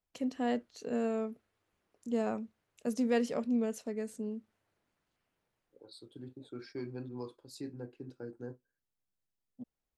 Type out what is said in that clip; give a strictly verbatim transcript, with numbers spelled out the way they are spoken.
Kindheit, äh, ja, also die werde ich auch niemals vergessen. Das ist natürlich nicht so schön, wenn sowas passiert in der Kindheit, ne?